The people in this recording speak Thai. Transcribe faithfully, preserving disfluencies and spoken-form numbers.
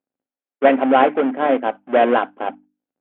แวนทำร้ายคนไข้ครับแวนหลับครับ